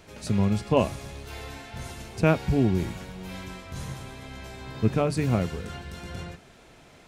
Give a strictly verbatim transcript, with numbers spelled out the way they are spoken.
Simona's Claw, Tap Pool League, Lakazi Hybrid,